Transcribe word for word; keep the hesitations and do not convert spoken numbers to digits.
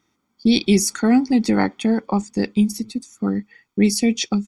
He is currently director of the Institute for Research of